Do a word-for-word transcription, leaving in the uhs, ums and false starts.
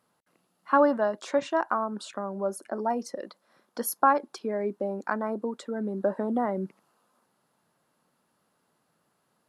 However, Tricia Armstrong was elated, despite Terry being unable to remember her name.